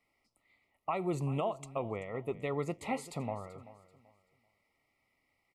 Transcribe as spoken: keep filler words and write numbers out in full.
I was not aware that there was a test tomorrow.